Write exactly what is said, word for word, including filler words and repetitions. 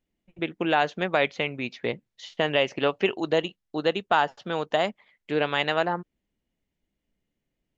बिल्कुल लास्ट में white sand beach पे सनराइज के लिए, और फिर उधर ही उधर ही पास में होता है जो रामायण वाला हम